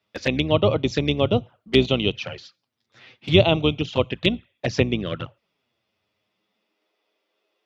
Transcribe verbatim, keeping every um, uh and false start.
ascending order or descending order based on your choice. Here I'm going to sort it in ascending order.